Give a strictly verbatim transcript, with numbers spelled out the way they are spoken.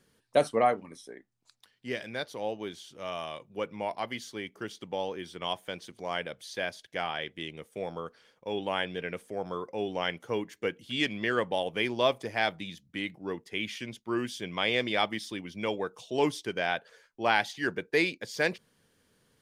That's what I want to see. Yeah, and that's always uh, what Mar- obviously Cristobal is an offensive line obsessed guy, being a former O-lineman and a former O-line coach. But he and Mirabal, they love to have these big rotations, Bruce. And Miami obviously was nowhere close to that last year, but they essentially